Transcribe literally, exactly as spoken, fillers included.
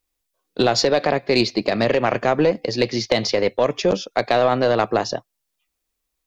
La seva característica més remarcable és l'existència de porxos a cada banda de la plaça.